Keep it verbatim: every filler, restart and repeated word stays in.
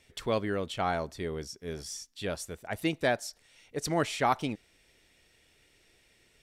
twelve-year-old child too is is just the. Th- I think that's it's more shocking.